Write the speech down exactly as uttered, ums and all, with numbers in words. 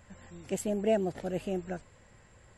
que sembremos, por ejemplo,